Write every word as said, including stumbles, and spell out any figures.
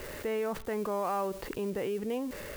They often go out in the evening